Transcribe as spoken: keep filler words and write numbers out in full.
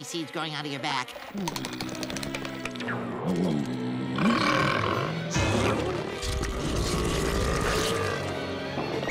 Seeds growing out of your back.